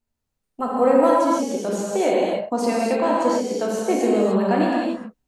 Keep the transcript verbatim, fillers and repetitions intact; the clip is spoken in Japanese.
まあ、これは知識として、星読みとか知識として自分の中に